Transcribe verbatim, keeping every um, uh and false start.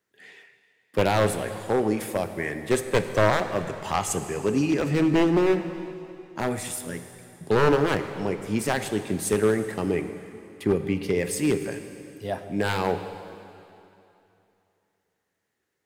But I was like, holy fuck, man. Just the thought of the possibility of him being there, I was just like blown away. I'm like, he's actually considering coming to a B K F C event. Yeah. Now,